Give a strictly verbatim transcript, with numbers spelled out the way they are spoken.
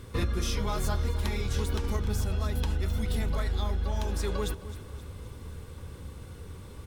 They push you outside the cage. What's the purpose in life if we can't right our wrongs? It was